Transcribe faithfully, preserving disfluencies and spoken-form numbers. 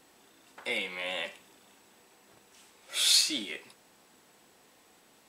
Hey man. Shit.